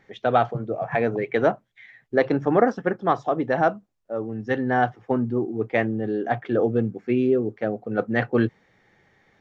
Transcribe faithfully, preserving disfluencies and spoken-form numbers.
مش تبع فندق او حاجه زي كده. لكن في مره سافرت مع اصحابي دهب ونزلنا في فندق وكان الاكل اوبن بوفيه وكان كنا بناكل